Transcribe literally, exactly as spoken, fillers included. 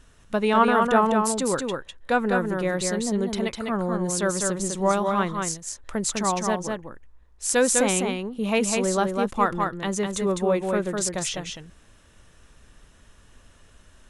By the honor of Donald Stewart, Governor of the Garrison and Lieutenant Colonel in the service of His Royal Highness, Prince Charles Edward. So saying, he hastily left the apartment as if to avoid further discussion.